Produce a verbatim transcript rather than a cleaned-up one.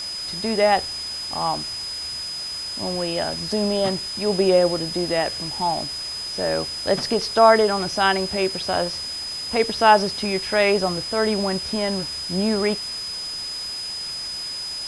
to do that. Um, when we uh, zoom in, you'll be able to do that from home. So let's get started on assigning paper size, paper sizes to your trays on the thirty-one ten new Ricoh